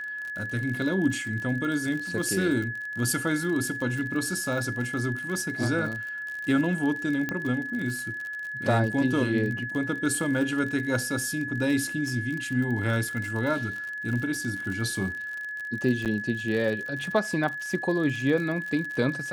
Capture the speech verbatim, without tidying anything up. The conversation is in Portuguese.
A técnica ela é útil. Então, por exemplo, você, você faz o, você pode me processar, você pode fazer o que você quiser. Uhum. Eu não vou ter nenhum problema com isso. Tá, enquanto, enquanto a pessoa média vai ter que gastar cinco, dez, quinze, vinte mil reais com advogado, eu não preciso, porque eu já sou. Entendi, entendi. É, tipo assim, na psicologia não tem tanto essa